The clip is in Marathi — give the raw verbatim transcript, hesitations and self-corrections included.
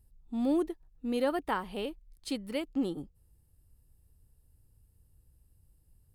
मूद मिरवताहे चिद्रेत्नीं।